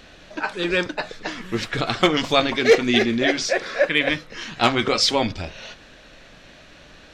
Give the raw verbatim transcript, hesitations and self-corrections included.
Evening. We've got Owen Flanagan from the Evening News. Good evening. And we've got Swampy.